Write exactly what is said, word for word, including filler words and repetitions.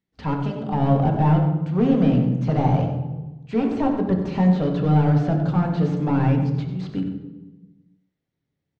talking all about dreaming today. Dreams have the potential to allow our subconscious mind to speak